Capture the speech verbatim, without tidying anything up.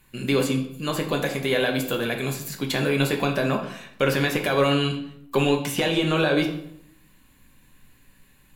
Digo, sí, no sé cuánta gente ya la ha visto de la que nos está escuchando y no sé cuánta no, pero se me hace cabrón como que si alguien no la vi.